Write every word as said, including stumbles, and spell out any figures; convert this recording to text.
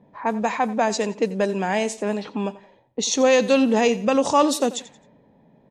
حبة حبة عشان تدبل معايا السبانخ. هما الشوية دول هيتبلوا خالص وهتشوف